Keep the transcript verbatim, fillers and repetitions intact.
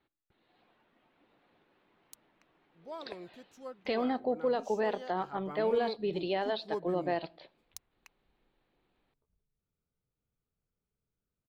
Té una cúpula coberta amb teules vidriades de color verd.